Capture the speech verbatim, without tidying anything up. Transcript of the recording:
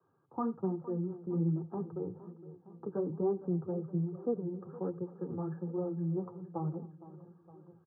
Cornplanter used to meet in the Eppleys, the great dancing place in the city, before District Marshal William Nichols bought it.